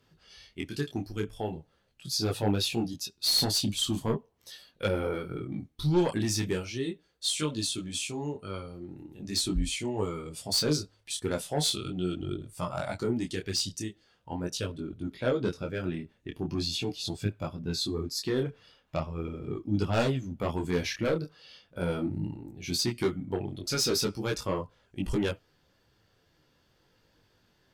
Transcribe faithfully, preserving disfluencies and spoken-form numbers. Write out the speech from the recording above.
Et peut-être qu'on pourrait prendre toutes ces informations dites sensibles souverains euh, pour les héberger sur des solutions, euh, des solutions euh, françaises, puisque la France ne, ne, enfin, a quand même des capacités en matière de, de cloud à travers les, les propositions qui sont faites par Dassault Outscale, par euh, OuDrive ou par O V H Cloud. Euh, je sais que, bon, donc ça, ça, ça pourrait être un, une première